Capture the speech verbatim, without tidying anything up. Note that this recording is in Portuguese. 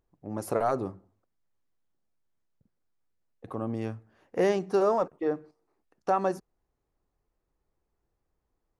Um mestrado? Economia. É, então, é porque. Tá, mas